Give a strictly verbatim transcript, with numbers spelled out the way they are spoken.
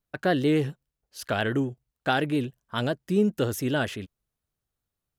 ताका लेह, स्कार्दू, कारगिल हांगा तीन तहसिलां आशिल्लीं.